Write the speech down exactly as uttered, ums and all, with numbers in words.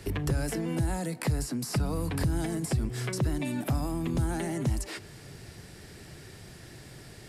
It doesn't matter cause I'm so consumed, spending all my nights